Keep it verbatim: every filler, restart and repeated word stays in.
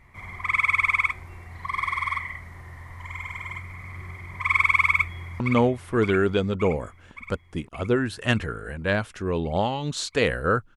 No further than the door, but the others enter, and after a long stare,